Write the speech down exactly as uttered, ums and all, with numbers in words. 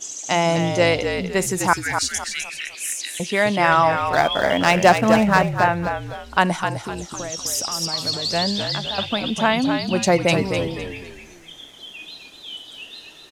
And uh, this is how here and now, forever. And I definitely had some unhealthy grips on my religion at that point in time, which I think